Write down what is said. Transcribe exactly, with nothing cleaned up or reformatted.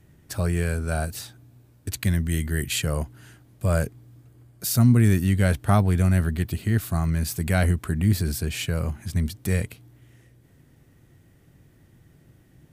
tell you that it's going to be a great show. But somebody that you guys probably don't ever get to hear from is the guy who produces this show. His name's Dick.